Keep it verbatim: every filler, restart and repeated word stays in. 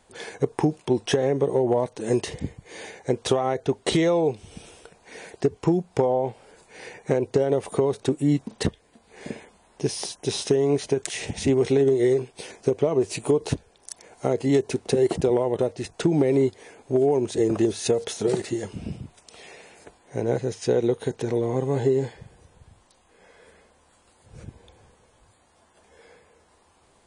a poopal chamber or what, and and try to kill the pupa, and then of course to eat this the things that she was living in. So probably it's a good idea to take the lava. That is too many worms in this substrate here. And as I said, look at the larva here.